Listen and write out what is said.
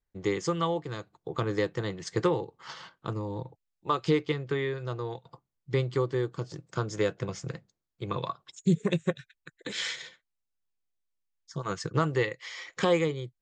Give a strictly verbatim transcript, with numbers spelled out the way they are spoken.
で、そんな大きなお金でやってないんですけど、あの、まあ、経験という名の勉強という感じ、感じでやってますね。今は。そうなんですよ。なんで、海外に